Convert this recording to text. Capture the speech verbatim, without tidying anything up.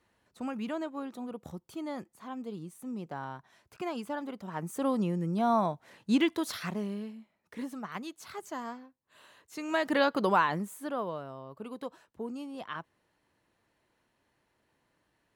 정말 미련해 보일 정도로 버티는 사람들이 있습니다. 특히나 이 사람들이 더 안쓰러운 이유는요. 일을 또 잘해. 그래서 많이 찾아. 정말 그래갖고 너무 안쓰러워요. 그리고 또 본인이 앞